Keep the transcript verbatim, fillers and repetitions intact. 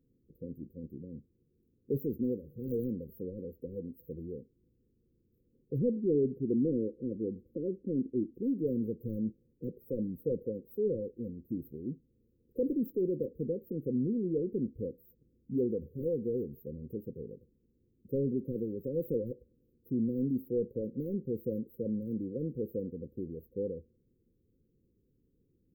twenty twenty-one. This is near the high end of Seattle's guidance for the year. The head grade to the mill averaged five point eight three grams a ton, up from four point four in Q three. Company stated that production from newly opened pits yielded higher grades than anticipated. Gold recovery was also up to ninety-four point nine percent from ninety-one percent in the previous quarter.